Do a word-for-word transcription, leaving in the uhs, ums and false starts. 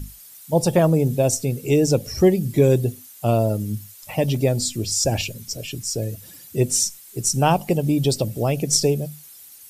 multifamily investing is a pretty good um, hedge against recessions, I should say. It's it's not going to be just a blanket statement.